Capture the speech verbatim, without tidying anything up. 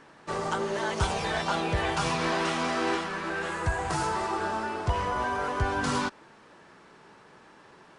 I'm not here, I'm not